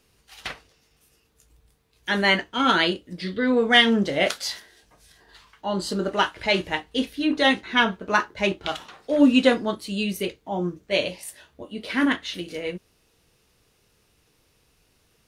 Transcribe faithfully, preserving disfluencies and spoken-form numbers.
And then I drew around it on some of the black paper. If you don't have the black paper or you don't want to use it on this, what you can actually do